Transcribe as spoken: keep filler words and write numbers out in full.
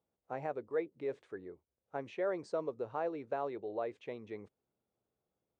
I have a great gift for you. I'm sharing some of the highly valuable life-changing